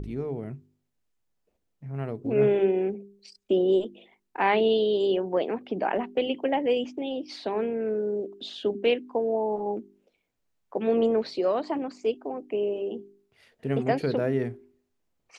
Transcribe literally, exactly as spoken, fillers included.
colectivo, weón. Es una locura. Mm, sí, hay, bueno, es que todas las películas de Disney son súper como, como minuciosas, no sé, como que Tienen están mucho su- detalle.